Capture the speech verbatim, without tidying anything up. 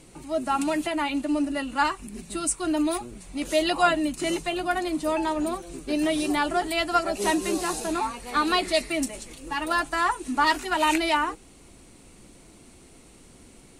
దమ్ముంటే నా ఇంటి ముందు వెళ్ళరా, చూసుకుందాము. నీ పెళ్లి కూడా, నీ చెల్లి పెళ్లి కూడా నేను చూడనవును. నిన్ను ఈ నెల రోజులు ఏదో ఒక రోజు చంపించేస్తాను అమ్మాయి చెప్పింది. తర్వాత భారతి వాళ్ళ అన్నయ్య